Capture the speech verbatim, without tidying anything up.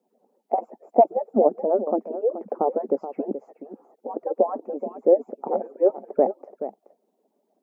As stagnant water continues to cover the streets, waterborne diseases are a real threat.